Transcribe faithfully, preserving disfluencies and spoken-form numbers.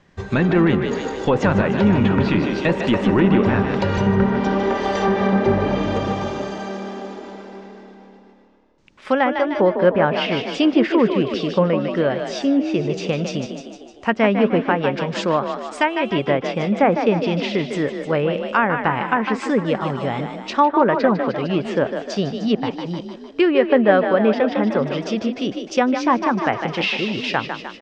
Mandarin 或下载应用程序 S B S Radio App。弗莱登伯格表示，经济数据提供了一个清醒的前景。他在议会发言中说，三月底的潜在现金赤字为二百二十四亿澳元，超过了政府的预测近一百亿。六月份的国内生产总值 G D P 将下降百分之十以上。